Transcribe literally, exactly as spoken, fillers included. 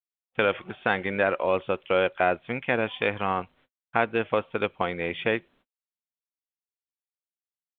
ترافیک سنگین در آزاد راه قزوین کرج تهران حد فاصله پایین شش